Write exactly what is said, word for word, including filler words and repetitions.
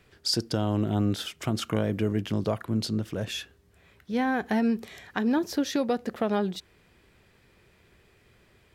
sit down and transcribe the original documents in the flesh? Yeah, um, I'm not so sure about the chronology.